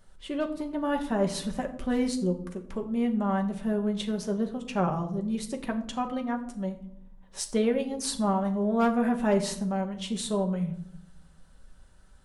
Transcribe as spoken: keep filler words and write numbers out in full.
She looked into my face with that pleased look that put me in mind of her when she was a little child and used to come toddling up to me, staring and smiling all over her face the moment she saw me.